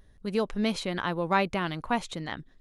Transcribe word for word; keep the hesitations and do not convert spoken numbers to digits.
With your permission, I will ride down and question them,